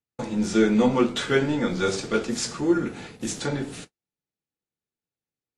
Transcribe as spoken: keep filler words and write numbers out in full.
In the normal training on the osteopathic school is twenty